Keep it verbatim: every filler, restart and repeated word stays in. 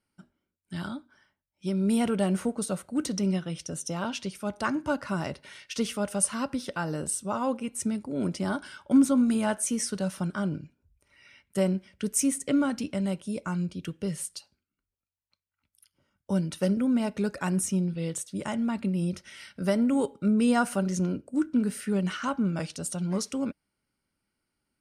Ja, je mehr du deinen Fokus auf gute Dinge richtest, ja, Stichwort Dankbarkeit, Stichwort, was habe ich alles, wow, geht's mir gut, ja, umso mehr ziehst du davon an. Denn du ziehst immer die Energie an, die du bist. Und wenn du mehr Glück anziehen willst, wie ein Magnet, wenn du mehr von diesen guten Gefühlen haben möchtest, dann musst du